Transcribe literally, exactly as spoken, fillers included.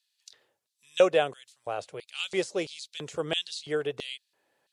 No downgrade from last week. Obviously, he's been tremendous year to date.